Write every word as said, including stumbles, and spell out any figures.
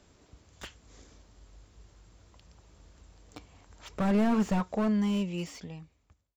в полях законные висли